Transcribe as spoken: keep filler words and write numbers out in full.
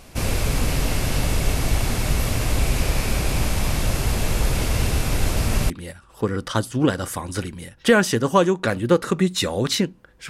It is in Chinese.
里面，或者是他租来的房子里面，这样写的话就感觉到特别矫情。